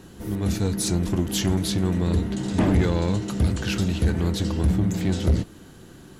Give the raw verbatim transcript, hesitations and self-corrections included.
Nummer vierzehn, Produktionszielnummer New York, Landgeschwindigkeit neunzehn Komma fünf, vierundzwanzig